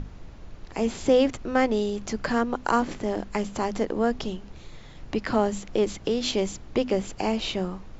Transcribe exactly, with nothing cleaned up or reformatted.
I saved money to come after I started working, because it's Asia's biggest airshow.